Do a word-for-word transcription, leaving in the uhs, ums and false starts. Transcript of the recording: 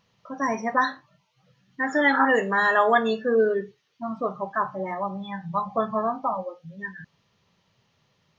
เข้าใจใช่ปะนักแสดงคนอื่นมาแล้ววันนี้คือบางส่วนเขากลับไปแล้วอะเมี่ยงบางคนเขาต้องต่อบทเมี่ยงอะ